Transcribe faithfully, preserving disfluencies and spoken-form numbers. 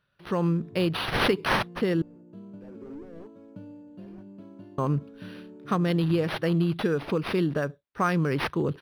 from age six till on how many years they need to fulfill the primary school.